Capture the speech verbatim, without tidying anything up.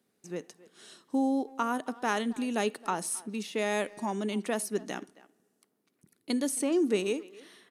with, who are apparently like us. We share common interests with them. In the same way,